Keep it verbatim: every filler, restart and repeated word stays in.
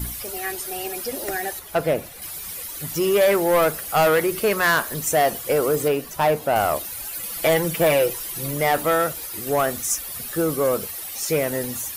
man's name and didn't learn it. Okay. D A Rourke already came out and said it was a typo. N K never once Googled Shannon's